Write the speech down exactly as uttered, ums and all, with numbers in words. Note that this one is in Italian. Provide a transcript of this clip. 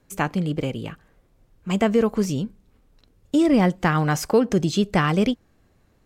stato in libreria. Ma è davvero così? In realtà un ascolto digitale